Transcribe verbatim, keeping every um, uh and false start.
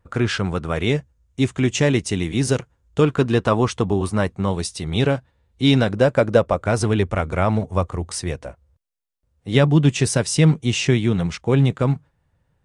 крышам во дворе и включали телевизор только для того, чтобы узнать новости мира, и иногда, когда показывали программу «Вокруг света». Я, будучи совсем еще юным школьником,